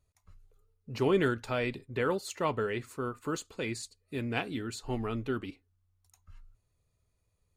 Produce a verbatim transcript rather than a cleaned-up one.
Joyner tied Darryl Strawberry for first place in that year's Home Run Derby.